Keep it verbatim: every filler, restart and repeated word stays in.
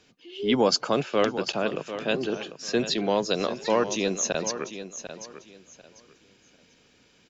He was conferred the title of Pandit since he was an authority in Sanskrit.